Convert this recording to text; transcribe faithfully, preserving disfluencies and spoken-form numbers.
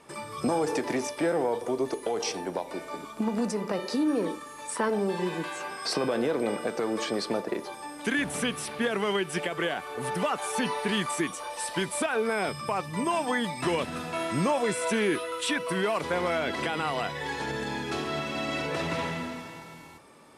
Новости тридцать первого будут очень любопытными. Мы будем такими, сами увидите. Слабонервным это лучше не смотреть. тридцать первого декабря в двадцать тридцать специально под Новый год. Новости четвертого канала.